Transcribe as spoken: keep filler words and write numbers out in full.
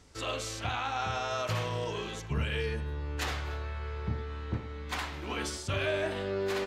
The shadows gray. We say